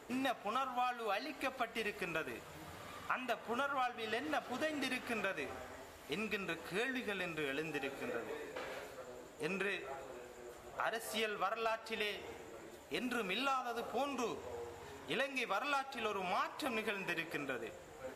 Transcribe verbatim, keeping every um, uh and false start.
என்ன புனர்வாழ்வு அளிக்கப்பட்டிருக்கின்றது, அந்த புனர்வாழ்வில் என்ன புதைந்திருக்கின்றது என்கின்ற கேள்விகள் என்று எழுந்திருக்கின்றது. என்று அரசியல் வரலாற்றிலே என்றும் இல்லாதது போன்று இலங்கை வரலாற்றில் ஒரு மாற்றம் நிகழ்ந்திருக்கின்றது.